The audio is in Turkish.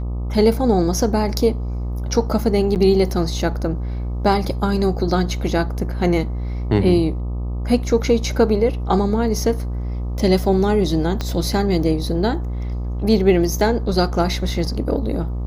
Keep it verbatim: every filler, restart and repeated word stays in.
Telefon olmasa belki çok kafa dengi biriyle tanışacaktım. Belki aynı okuldan çıkacaktık. Hani e, pek çok şey çıkabilir ama maalesef telefonlar yüzünden, sosyal medya yüzünden birbirimizden uzaklaşmışız gibi oluyor.